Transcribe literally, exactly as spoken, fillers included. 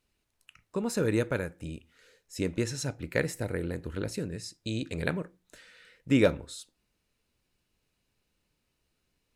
¿Cómo se vería para ti si empiezas a aplicar esta regla en tus relaciones y en el amor? Digamos,